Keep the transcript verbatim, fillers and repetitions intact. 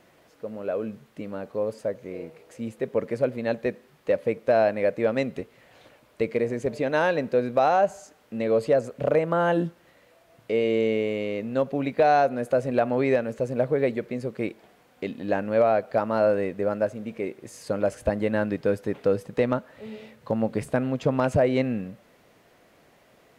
Es como la última cosa que existe, porque eso al final te, te afecta negativamente. Te crees excepcional, entonces vas, negocias re mal, eh, no publicas, no estás en la movida, no estás en la juega, y yo pienso que el, la nueva camada de, de bandas indie, que son las que están llenando y todo este, todo este tema, uh-huh. como que están mucho más ahí en,